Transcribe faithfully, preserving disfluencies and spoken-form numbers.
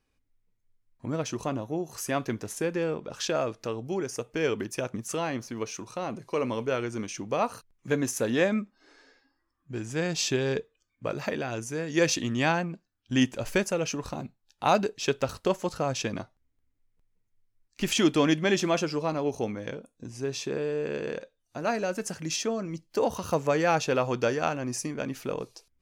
אומר השולחן ערוך, סיימתם את הסדר, ועכשיו תרבו לספר ביציאת מצרים סביב השולחן, וכל המרבה הרי זה משובח, ומסיים בזה שבלילה הזה יש עניין להתאפץ על השולחן, עד שתחטוף אותך השינה. כפשוטו, נדמה לי שמה שהשולחן ערוך אומר, זה שהלילה הזה צריך לישון מתוך החוויה של ההודיה על הניסים והנפלאות.